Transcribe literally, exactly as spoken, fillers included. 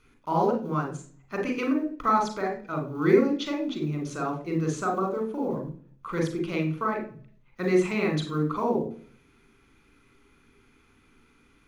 all at once, at the imminent prospect of really changing himself into some other form, Chris became frightened, and his hands grew cold.